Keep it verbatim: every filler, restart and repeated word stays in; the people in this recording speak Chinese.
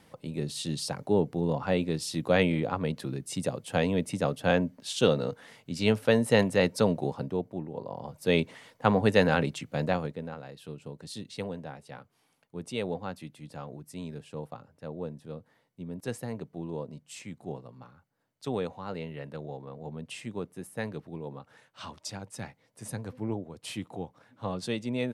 一个是傻过部落，还有一个是关于阿美族的七角川，因为七角川社呢已经分散在纵谷很多部落了、哦、所以他们会在哪里举办，待会跟大家来说说。可是先问大家，我借文化局局长吴金怡的说法在问说，你们这三个部落你去过了吗？作为花莲人的我们，我们去过这三个部落吗？好家在，这三个部落我去过。好，所以今天